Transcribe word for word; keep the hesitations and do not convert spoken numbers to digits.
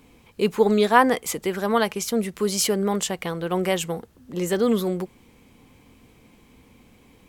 Et pour Miran, c'était vraiment la question du positionnement de chacun, de l'engagement. Les ados nous ont beaucoup